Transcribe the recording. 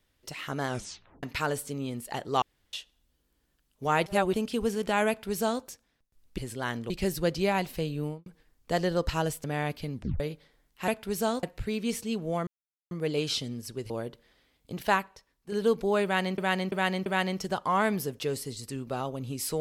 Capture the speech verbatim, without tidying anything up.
to Hamas and Palestinians at large. Why do we think it was a direct result? His landlord. Because Wadia al-Fayoum, that little Palestinian American boy, had a direct result, had previously warm relations with Lord. In fact, the little boy ran into, ran into, ran into, ran into the arms of Joseph Zubal when he saw